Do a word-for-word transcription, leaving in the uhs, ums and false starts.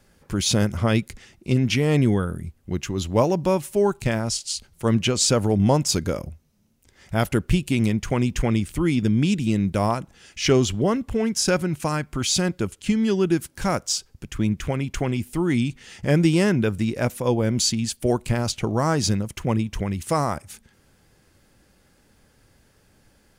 percent hike in January, which was well above forecasts from just several months ago. After peaking in twenty twenty-three, the median dot shows one point seven five percent of cumulative cuts between twenty twenty-three and the end of the F O M C's forecast horizon of twenty twenty-five.